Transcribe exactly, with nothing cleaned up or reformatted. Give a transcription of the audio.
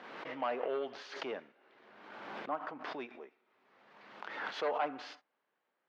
in my old skin. Not completely. So I'm